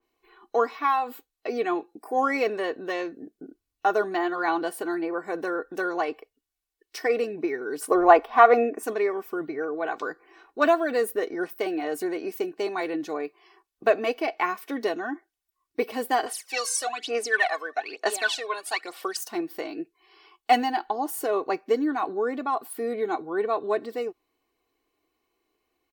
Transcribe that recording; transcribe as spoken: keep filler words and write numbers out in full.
or have, you know, Corey and the, the other men around us in our neighborhood, they're, they're like trading beers. They're like having somebody over for a beer or whatever, whatever it is that your thing is, or that you think they might enjoy, but make it after dinner, because that feels so much easier to everybody, especially yeah. when it's like a first time thing. And then it also, like, then you're not worried about food. You're not worried about what do they